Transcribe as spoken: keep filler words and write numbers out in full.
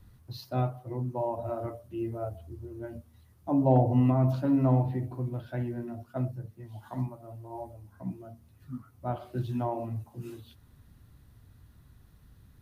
Astaghfirullah Rabbi ve etûbü ileyh. Allahümme adkhilna fi kulli khayrin adkhalte fi Muhammeden ve âli Muhammed ve akhrijna min kulli